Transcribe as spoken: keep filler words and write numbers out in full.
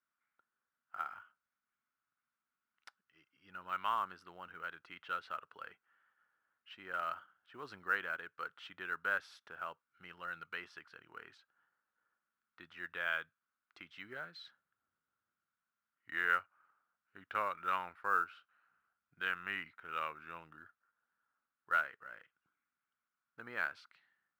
Uh, you know, my mom is the one who had to teach us how to play. She uh she wasn't great at it, but she did her best to help me learn the basics anyways. Did your dad teach you guys? Yeah, he taught Don first, then me, 'cause I was younger. Right, right. Let me ask,